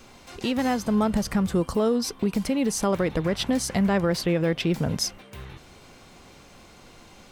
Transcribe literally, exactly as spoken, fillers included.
Even as the month has come to a close, we continue to celebrate the richness and diversity of their achievements.